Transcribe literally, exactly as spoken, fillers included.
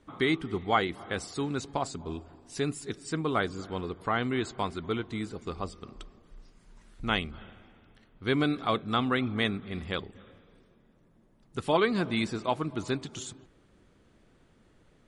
pay to the wife as soon as possible, since it symbolizes one of the primary responsibilities of the husband. nine. Women outnumbering men in hell. The following hadith is often presented to